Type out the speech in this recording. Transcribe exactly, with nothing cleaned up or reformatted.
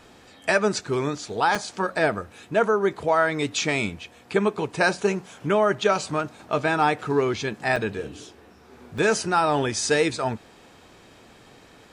Evans coolants last forever, never requiring a change, chemical testing, nor adjustment of anti-corrosion additives. This not only saves on